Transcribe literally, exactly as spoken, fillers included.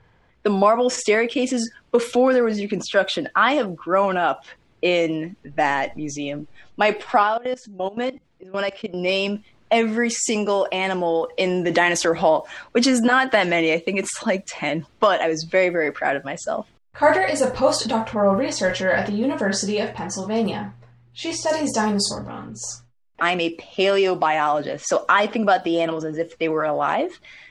the marble staircases before there was reconstruction. I have grown up in that museum. My proudest moment is when I could name every single animal in the dinosaur hall, which is not that many. I think it's like ten, but I was very, very proud of myself. Carter is a postdoctoral researcher at the University of Pennsylvania. She studies dinosaur bones. I'm a paleobiologist, so I think about the animals as if they were alive.